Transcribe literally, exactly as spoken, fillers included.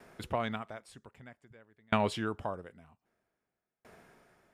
It's probably not that super connected to everything else. You're a part of it now.